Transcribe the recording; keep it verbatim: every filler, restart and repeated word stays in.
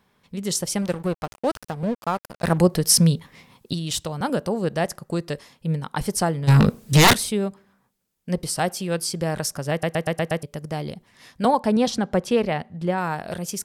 видишь совсем другой подход к тому, как работают СМИ, и что она готова дать какую-то именно официальную версию, написать ее от себя, рассказать и так далее. Но, конечно, потеря для российской